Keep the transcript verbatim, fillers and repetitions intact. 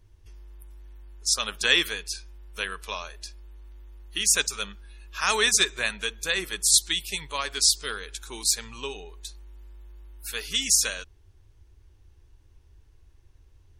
"The son of David," they replied. He said to them, "How is it then that David, speaking by the Spirit, calls him Lord? For he said,